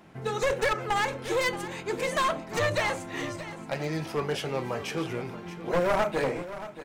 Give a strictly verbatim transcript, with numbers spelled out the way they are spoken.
Those are my kids! You cannot do this! I need information on my children. Where are they?